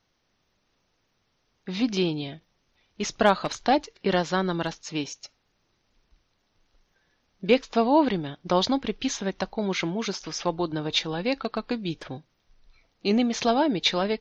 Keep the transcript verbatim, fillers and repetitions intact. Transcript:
Введение. Из праха встать и розаном расцвесть. Бегство вовремя должно приписывать такому же мужеству свободного человека, как и битву. Иными словами, человек